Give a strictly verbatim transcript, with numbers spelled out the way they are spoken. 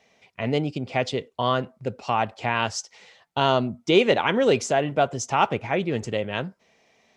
and then you can catch it on the podcast. Um, David, I'm really excited about this topic. How are you doing today, man?